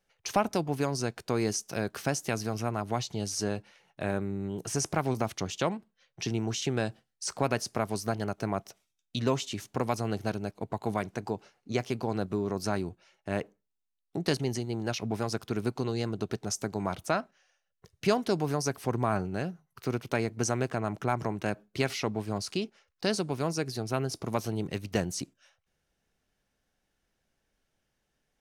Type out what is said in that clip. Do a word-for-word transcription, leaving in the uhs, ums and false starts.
Czwarty obowiązek to jest kwestia związana właśnie z, ze sprawozdawczością, czyli musimy składać sprawozdania na temat ilości wprowadzonych na rynek opakowań, tego jakiego one były rodzaju. I to jest między innymi nasz obowiązek, który wykonujemy do piętnastego marca. Piąty obowiązek formalny, który tutaj jakby zamyka nam klamrą te pierwsze obowiązki, to jest obowiązek związany z prowadzeniem ewidencji.